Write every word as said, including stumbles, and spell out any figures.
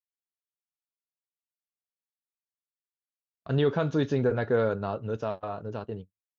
啊，你有看最近的那个哪哪吒哪吒电影？